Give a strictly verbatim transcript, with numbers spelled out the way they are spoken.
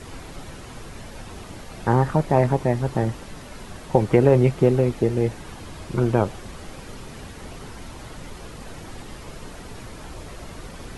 อ่าเข้าใจเข้าใจเข้าใจผมเก็ตเลยนี่เก็ตเลยเก็ตเลยมันแบบ